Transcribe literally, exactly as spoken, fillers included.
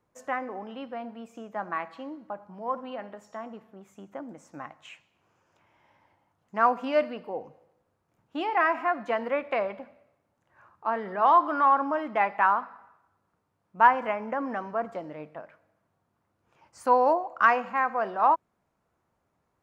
understand only when we see the matching, but more we understand if we see the mismatch. Now here we go. Here I have generated a log normal data by random number generator. So I have a log